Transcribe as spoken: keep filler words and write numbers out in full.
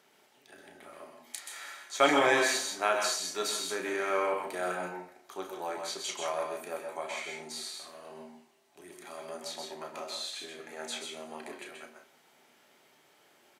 And um, so anyways, that's this video. Again, click like, subscribe if you have questions. Um, leave comments. I'll do my best to answer them. I'll get to it.